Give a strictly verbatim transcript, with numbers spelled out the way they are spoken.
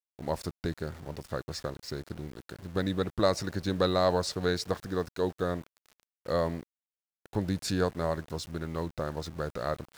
om af te tikken, want dat ga ik waarschijnlijk zeker doen. Ik, ik ben niet bij de plaatselijke gym bij Labas geweest. Dacht ik dat ik ook aan um, conditie had. Nou, ik was binnen no time was ik bij het adem.